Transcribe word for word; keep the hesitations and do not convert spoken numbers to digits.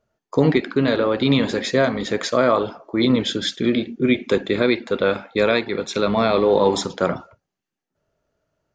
Kongid kõnelevad inimeseks jäämiseks ajal, kui inimsust üritati hävitada ja räägivad selle maja loo ausalt ära.